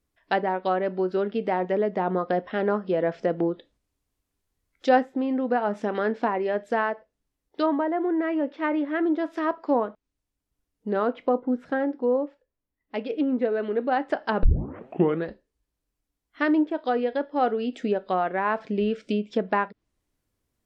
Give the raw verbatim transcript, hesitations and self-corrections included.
و در غار بزرگی در دل دماغه پناه گرفته بود. جاسمین رو به آسمان فریاد زد: دنبالمون نیا کری، همینجا صبر کن. ناک با پوزخند گفت: اگه اینجا بمونه باید تا ابد کنه. همین که قایق پارویی توی غار رفت، لیف دید که بقیه